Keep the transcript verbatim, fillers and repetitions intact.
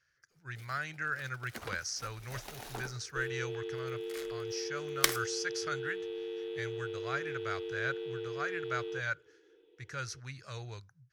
reminder and a request. So North Fulton Business Radio, we're coming up on show number six hundred, and we're delighted about that. We're delighted about that because we owe a